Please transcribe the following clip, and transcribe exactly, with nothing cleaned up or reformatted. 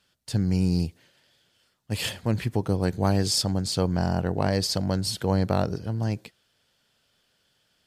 to me, like when people go like, why is someone so mad or why is someone's going about it? I'm like,